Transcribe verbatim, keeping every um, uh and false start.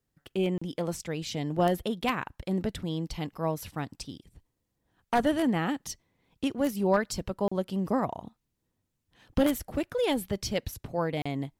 in the illustration was a gap in between Tent Girl's front teeth. Other than that, it was your typical looking girl. But as quickly as the tips poured in,